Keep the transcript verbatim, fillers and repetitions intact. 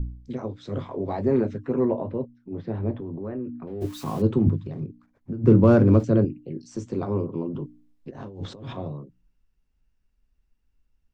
لا هو بصراحة، وبعدين أنا فاكر له لقطات مساهمات وأجوان أو صعدتهم بط- يعني ضد البايرن مثلا، الأسيست اللي عمله رونالدو. لا هو بصراحة